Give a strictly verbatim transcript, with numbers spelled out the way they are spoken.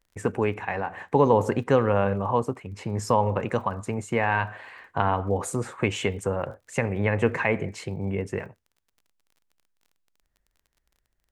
是不会开啦。不过如果是一个人，然后是挺轻松的一个环境下，啊、我是会选择像你一样就开一点轻音乐这样。